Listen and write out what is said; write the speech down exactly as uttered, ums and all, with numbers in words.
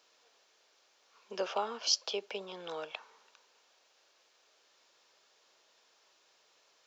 два в степени ноль